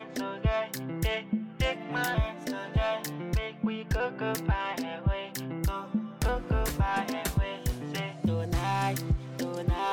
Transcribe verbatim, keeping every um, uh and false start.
So guy, take, take my hand, so guy, make we go go far away, go, go go far away. Say tonight, tonight.